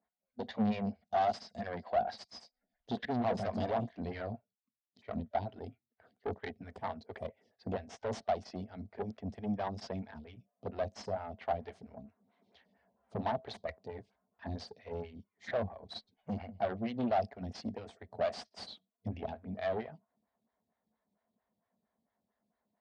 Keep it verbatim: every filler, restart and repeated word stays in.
between us and requests. Just because we have so many. Leo, you treat me badly for creating accounts. Okay, so again, still spicy. I'm continuing down the same alley, but let's uh, try a different one. From my perspective, as a show host, mm-hmm. I really like when I see those requests in the admin area.